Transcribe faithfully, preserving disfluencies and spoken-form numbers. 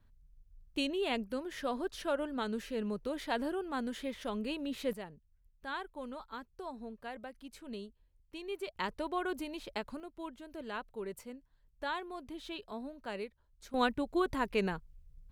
তিনি একদম সহজ সরল মানুষের মতো সাধারণ মানুষের সঙ্গেই মিশে যান, তাঁর কোনও আত্ম অহংকার বা কিছু নেই, তিনি যে এত বড় জিনিস এখনও পর্যন্ত লাভ করেছেন, তাঁর মধ্যে সেই অহংকারের ছোঁয়াটুকুও থাকে না।